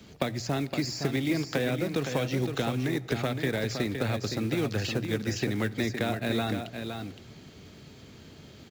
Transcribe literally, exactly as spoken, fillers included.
पाकिस्तान की सिविलियन क़यादत और फौजी हुक्काम ने इत्तेफाक़ राय से इंतहा पसंदी और दहशतगर्दी से निमटने का ऐलान